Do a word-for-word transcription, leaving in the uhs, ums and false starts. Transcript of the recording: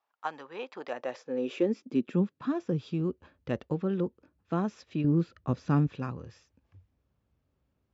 On the way to their destinations, they drove past a hill that overlooked vast fields of sunflowers.